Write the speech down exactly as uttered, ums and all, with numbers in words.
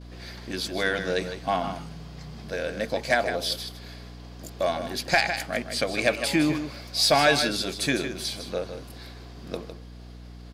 is where the um, the nickel catalyst um, is packed, right? So we have two sizes of tubes. The, the